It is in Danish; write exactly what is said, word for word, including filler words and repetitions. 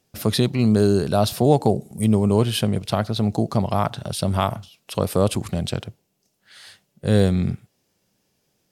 For eksempel med Lars Foregaard i Novo Nordisk, som jeg betragter som en god kammerat, og som har, tror jeg, fyrre tusind ansatte. Øhm,